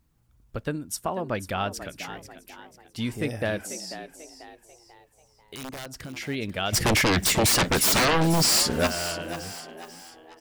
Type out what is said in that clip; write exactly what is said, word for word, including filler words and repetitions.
But then it's followed by God's country. Do you think yeah. that's in God's country and God's country are two separate songs? Uh,